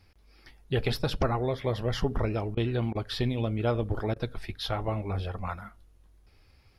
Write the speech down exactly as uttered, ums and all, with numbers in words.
I aquestes paraules les va subratllar el vell amb l'accent i la mirada burleta que fixava en la germana.